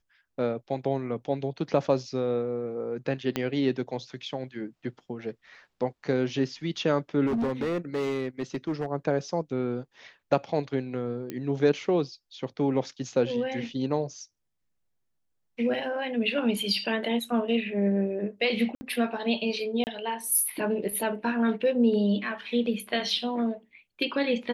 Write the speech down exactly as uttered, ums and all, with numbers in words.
euh, pendant, le- pendant toute la phase euh, d'ingénierie et de construction du, du projet. Donc, euh, j'ai switché un peu le Ouais. domaine, mais, mais c'est toujours intéressant de, d'apprendre une, une nouvelle chose, surtout lorsqu'il s'agit du Ouais. finance. Ouais, ouais, ouais, non, mais je vois, mais c'est super intéressant. En vrai, je... Ben, du coup, tu m'as parlé ingénieur. Là, ça, me- ça me parle un peu, mais après, les stations... euh, C'était quoi les